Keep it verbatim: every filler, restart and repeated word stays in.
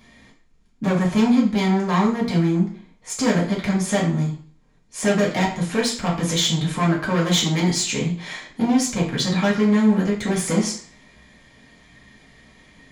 Though the thing had been long a-doing, still it had come suddenly, so that at the first proposition to form a coalition ministry, the newspapers had hardly known whether to assist